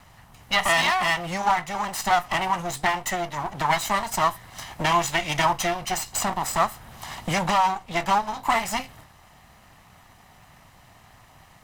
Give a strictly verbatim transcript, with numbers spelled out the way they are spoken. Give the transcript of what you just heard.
Yes, and, yeah. and you are doing stuff, anyone who's been to the, the restaurant itself knows that you don't do just simple stuff. You go, you go a little crazy.